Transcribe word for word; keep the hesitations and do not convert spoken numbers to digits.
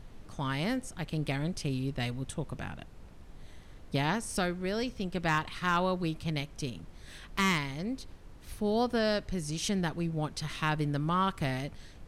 clients, I can guarantee you they will talk about it. Yeah, so really think about how are we connecting. And for the position that we want to have in the market,